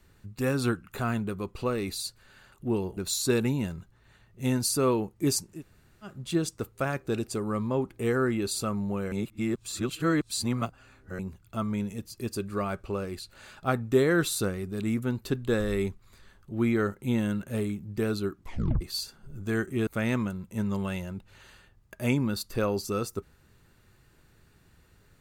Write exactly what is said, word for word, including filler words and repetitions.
desert kind of a place will have set in. And so it's not just the fact that it's a remote area somewhere. I mean, it's it's a dry place. I dare say that even today we are in a desert place. There is famine in the land. Amos tells us the